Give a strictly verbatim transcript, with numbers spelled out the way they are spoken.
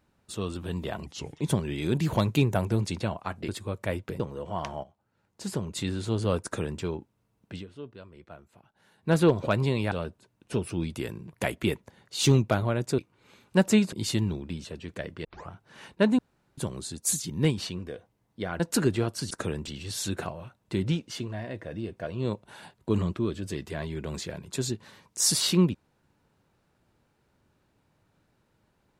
所以是分两种，一种有的环境当中真正有压力这块改变，这种的话哦，这种其实说实话可能就比较说比较没办法。那这种环境要做出一点改变，想办法来做。那这一种一些努力下去改变啊，那另一种是自己内心的压力，那这个就要自己可能自己去思考啊。对，你心内爱改你也改，因为共同都有就这一天有东西啊，你就是是心理